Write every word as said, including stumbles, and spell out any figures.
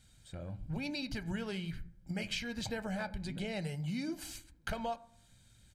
So we need to really make sure this never happens again. And you've come up